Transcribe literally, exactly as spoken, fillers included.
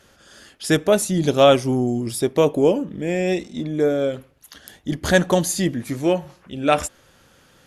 Je sais pas s'ils ragent ou je sais pas quoi, mais ils, euh, ils prennent comme cible, tu vois. Ils la